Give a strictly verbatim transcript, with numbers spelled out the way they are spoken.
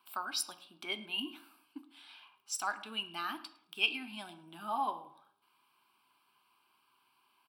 first, like he did me. Start doing that. Get your healing. No.